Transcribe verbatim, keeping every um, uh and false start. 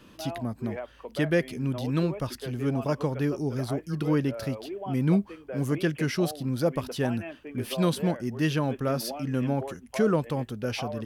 maintenant. Québec nous dit non parce qu'il veut nous raccorder au réseau hydroélectrique. Mais nous, on veut quelque chose qui nous appartienne. Le financement est déjà en place, il ne manque que l'entente d'achat d'électricité.